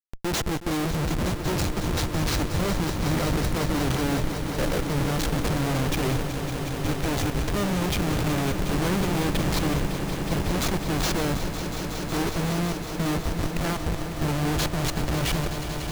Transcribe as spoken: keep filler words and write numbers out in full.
This was the this supposedly I discovered as a vascular terminology that there's a determination of the random agency that basically says the cap and risk constitution